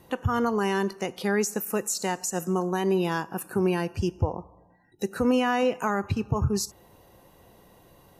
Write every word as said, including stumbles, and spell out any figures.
upon a land that carries the footsteps of millennia of Kumeyaay people. The Kumeyaay are a people whose